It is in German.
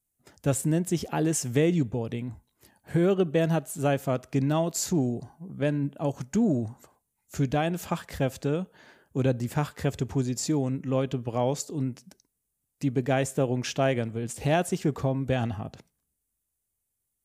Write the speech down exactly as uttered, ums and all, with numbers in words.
Das nennt sich alles Value Boarding. Höre Bernhard Seifert genau zu, wenn auch du für deine Fachkräfte oder die Fachkräfteposition Leute brauchst und die Begeisterung steigern willst. Herzlich willkommen, Bernhard.